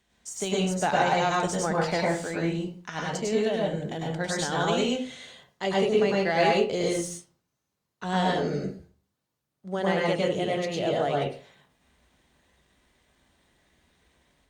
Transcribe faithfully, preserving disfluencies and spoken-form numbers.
things, but I have this more carefree attitude and, and personality. I think my gripe is um, when I get the energy of like,